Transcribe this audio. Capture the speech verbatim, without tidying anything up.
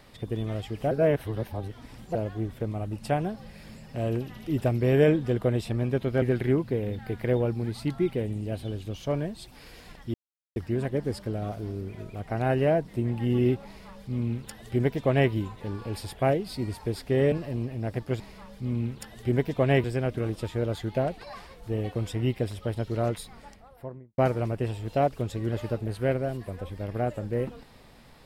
que tenim a la ciutat de fluorofàbia, vull fer a la mitjana, el, i també del, del coneixement de tot el del riu que, que creua el municipi, que enllaça les dues zones, i l'objectiu és aquest, és que la, la canalla tingui, primer que conegui el, els espais i després que en, en aquest procés, primer que conegui de naturalització de la ciutat, d'aconseguir que els espais naturals formin part de la mateixa ciutat, aconseguir una ciutat més verda, amb plantació d'arbre també.